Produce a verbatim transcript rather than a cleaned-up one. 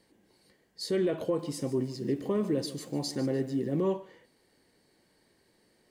Seule la croix qui symbolise l'épreuve, la souffrance, la maladie et la mort